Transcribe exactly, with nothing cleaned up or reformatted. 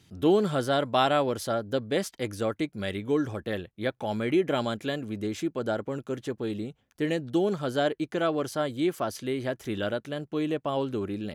दोन हजार बारा वर्सा the best exotic Marigold hotel ह्या कॉमेडी ड्रामांतल्यान विदेशी पदार्पण करचे पयलीं तिणें दोन हजार इकरा वर्सा ये फासले ह्या थ्रिलरांतल्यान पयलें पावल दवरिल्लें.